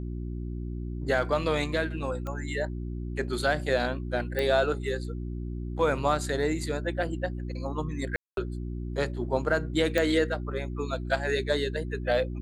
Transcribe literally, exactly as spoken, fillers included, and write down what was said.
Ya cuando venga el noveno día, que tú sabes que dan, dan regalos y eso, podemos hacer ediciones de cajitas que tengan unos mini regalos. Entonces tú compras diez galletas, por ejemplo, una caja de diez galletas y te trae un